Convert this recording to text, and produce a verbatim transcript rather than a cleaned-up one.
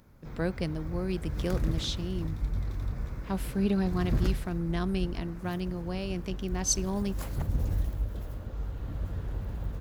Broken, the worry, the guilt, and the shame. How free do I want to be from numbing and running away and thinking that's the only